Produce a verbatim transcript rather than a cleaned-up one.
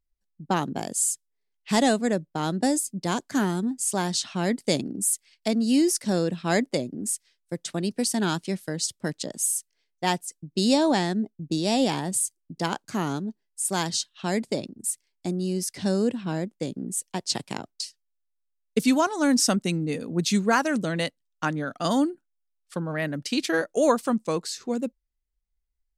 Bombas. Head over to bombas.com slash hard things and use code hardthings for twenty percent off your first purchase. That's B-O-M-B-A-S dot com slash hard things and use code hardthings at checkout. If you want to learn something new, would you rather learn it on your own, from a random teacher, or from folks who are the